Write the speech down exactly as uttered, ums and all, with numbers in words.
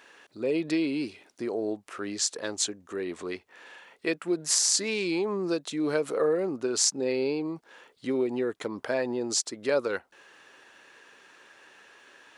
"Lady," the old priest answered gravely, "it would seem that you have earned this name, you and your companions together."